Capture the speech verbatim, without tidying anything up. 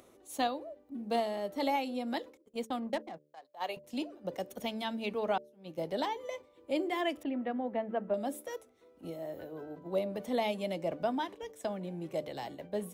ሰው በተለያየ መልክ የሰውን ደም ያፈሳል ዳይሬክትሊ በቀጥተኛም ሄዶ ራሱም ይገድላል ኢንዳይሬክትሊም ደግሞ ገንዘብ በመስጠት ወይም በተለያየ ነገር በማድረግ ሰውን የሚገድላል በዚህ